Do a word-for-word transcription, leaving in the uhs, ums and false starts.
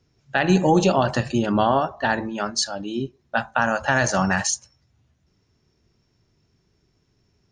ولی اوج عاطفی ما در میانسالی و فراتر از آن است.